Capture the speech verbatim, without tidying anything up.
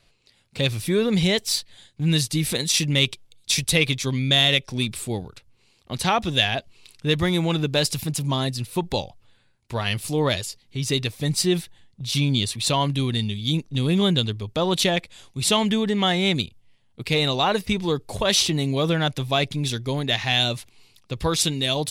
Okay, if a few of them hits, then this defense should make should take a dramatic leap forward. On top of that, they bring in one of the best defensive minds in football, Brian Flores. He's a defensive genius. We saw him do it in New England under Bill Belichick. We saw him do it in Miami. Okay, and a lot of people are questioning whether or not the Vikings are going to have the personnel